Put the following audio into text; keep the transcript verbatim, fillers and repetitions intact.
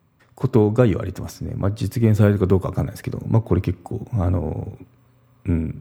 ことが言われてますね。まあ、実現されるかどうかわかんないですけど、まあ、これ結構、あの、うん、